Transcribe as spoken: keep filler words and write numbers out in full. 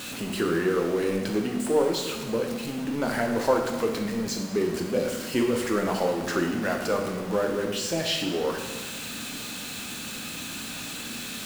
He carried her away into the deep forest, but he did not have the heart to put an innocent babe to death. He left her in a hollow tree, wrapped up in the bright red sash she wore.